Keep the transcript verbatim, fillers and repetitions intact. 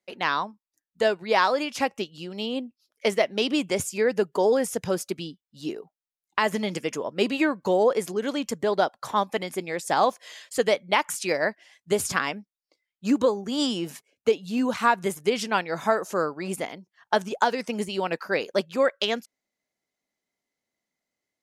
right now, the reality check that you need is that maybe this year the goal is supposed to be you as an individual. Maybe your goal is literally to build up confidence in yourself so that next year, this time, you believe that you have this vision on your heart for a reason of the other things that you want to create. Like your answer